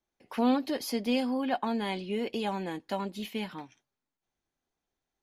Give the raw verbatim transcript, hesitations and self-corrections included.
Le conte se déroule en un lieu et en un temps différents.